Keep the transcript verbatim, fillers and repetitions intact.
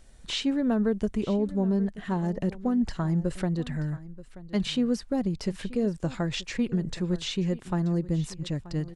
She remembered that the old woman had at one time befriended her, and she was ready to forgive the harsh treatment to which she had finally been subjected.